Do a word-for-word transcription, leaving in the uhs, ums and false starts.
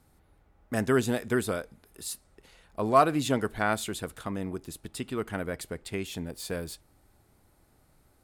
man, there is an, there's a a lot of these younger pastors have come in with this particular kind of expectation that says,